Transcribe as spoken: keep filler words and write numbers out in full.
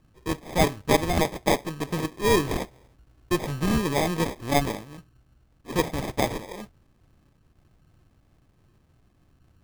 It has better than expected because it is. It's the longest running Christmas special.